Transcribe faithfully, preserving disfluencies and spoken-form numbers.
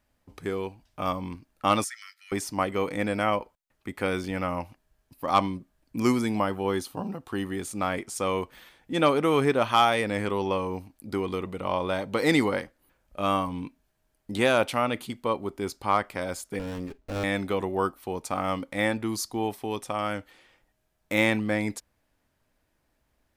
Pill. Um, honestly, my voice might go in and out because, you know, I'm losing my voice from the previous night. So, you know, it'll hit a high and a hit a low, do a little bit of all that. But anyway, um, yeah, trying to keep up with this podcast thing and go to work full time and do school full time and maintain